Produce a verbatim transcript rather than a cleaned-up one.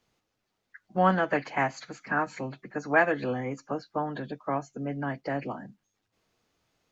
One other test was cancelled because weather delays postponed it across the midnight deadline.